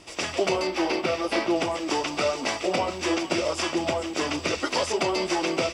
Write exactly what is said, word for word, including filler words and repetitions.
Woman done done, I said the man done done. Woman done get, I said the man done get. Because the man done done.